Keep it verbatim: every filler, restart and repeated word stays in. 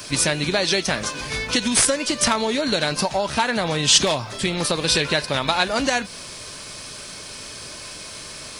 نویسندگی و اجرای طنز که دوستانی که تمایل دارن تا آخر نمایشگاه توی این مسابقه شرکت کنن و الان در